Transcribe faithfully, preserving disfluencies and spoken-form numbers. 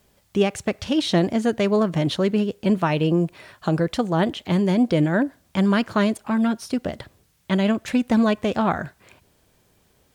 The expectation is that they will eventually be inviting Hunger to lunch and then dinner, and my clients are not stupid, and I don't treat them like they are.